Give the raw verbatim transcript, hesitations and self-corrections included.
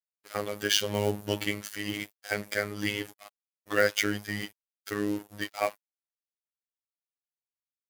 an additional booking fee and can leave a gratuity through the app.